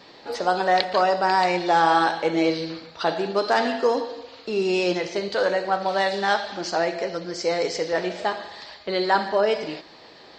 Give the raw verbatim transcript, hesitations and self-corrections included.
Se van a leer poemas en, la, en el Jardín Botánico y en el Centro de Lenguas Modernas, como sabéis que es donde se, se realiza el Slam Poetry.